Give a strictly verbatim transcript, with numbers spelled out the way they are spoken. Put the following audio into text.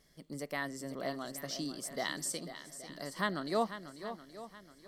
Niin se käänsi sen sulle englanniksi, she's dancing. Hän on jo.